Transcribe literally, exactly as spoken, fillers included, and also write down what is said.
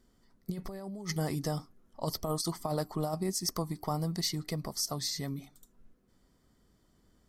Nie po jałmużnę idę. Odparł zuchwale kulawiec i z powikłanym wysiłkiem powstał z ziemi.